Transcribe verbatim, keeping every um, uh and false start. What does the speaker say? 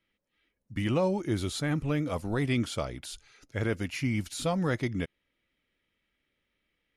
Below is a sampling of rating sites that have achieved some recognition.